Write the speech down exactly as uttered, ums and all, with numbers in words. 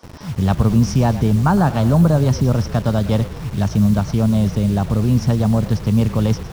En la provincia de Málaga, el hombre había sido rescatado ayer en las inundaciones en la provincia y ha muerto este miércoles